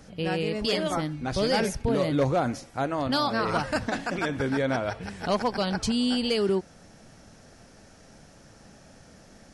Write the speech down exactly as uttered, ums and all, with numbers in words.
Eh, piensen. Nacional, podés, pueden. Lo, los Guns. Ah, no, no. No, no. No entendía nada. Ojo con Chile, Uruguay.